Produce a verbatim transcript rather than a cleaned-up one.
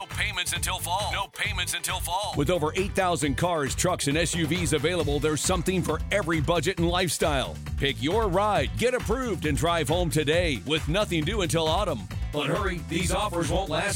No payments until fall. No payments until fall. With over eight thousand cars, trucks, and S U Vs available, there's something for every budget and lifestyle. Pick your ride, get approved, and drive home today with nothing due until autumn. But hurry, these offers won't last